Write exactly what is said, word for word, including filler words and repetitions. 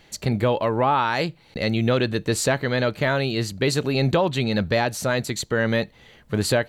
can go awry. And you noted that this Sacramento County is basically indulging in a bad science experiment for the Sacramento